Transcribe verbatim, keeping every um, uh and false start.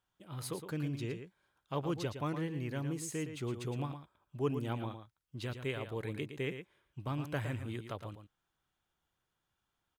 ᱟᱥᱚᱜ ᱠᱟᱹᱱᱟᱹᱧ ᱡᱮ ᱟᱵᱚ ᱡᱟᱯᱟᱱ ᱨᱮ ᱱᱤᱨᱟᱹᱢᱤᱥ ᱥᱮ ᱡᱚᱼᱡᱚᱢᱟᱜ ᱵᱚᱱ ᱧᱟᱢᱟ ᱡᱟᱛᱮ ᱟᱵᱚ ᱨᱮᱸᱜᱮᱡ ᱛᱮ ᱵᱟᱝ ᱛᱟᱦᱮᱱ ᱦᱩᱭᱩᱜ ᱛᱟᱵᱚᱱ ᱾